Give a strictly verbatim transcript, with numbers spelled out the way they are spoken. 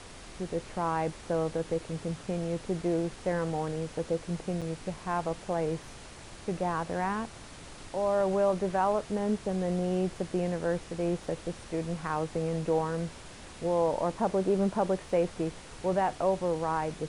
to the tribe so that they can continue to do ceremonies, that they continue to have a place to gather at? Or will development and the needs of the university, such as student housing and dorms, will, or public, even public safety, will that override the